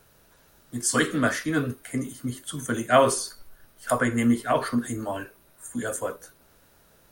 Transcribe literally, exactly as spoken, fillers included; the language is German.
Mit solchen Maschinen kenne ich mich zufällig aus, ich habe ihn nämlich auch schon einmal, fuhr er fort.